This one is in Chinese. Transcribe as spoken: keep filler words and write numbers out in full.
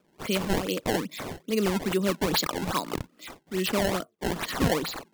可以来按那个名字就会变小五号嘛。比如说五号